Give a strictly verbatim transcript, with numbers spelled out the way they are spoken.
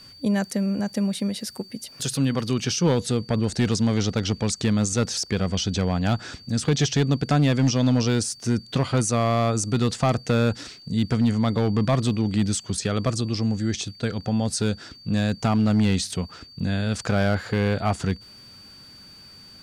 I na tym, na tym musimy się skupić. Coś, co mnie bardzo ucieszyło, co padło w tej rozmowie, że także polski M S Z wspiera wasze działania. Słuchajcie, jeszcze jedno pytanie. Ja wiem, że ono może jest trochę za zbyt otwarte i pewnie wymagałoby bardzo długiej dyskusji, ale bardzo dużo mówiłyście tutaj o pomocy tam na miejscu, w krajach Afryki.